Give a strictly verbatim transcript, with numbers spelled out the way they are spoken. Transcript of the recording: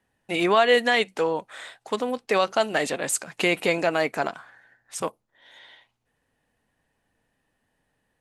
で言われないと子供ってわかんないじゃないですか。経験がないから。そう。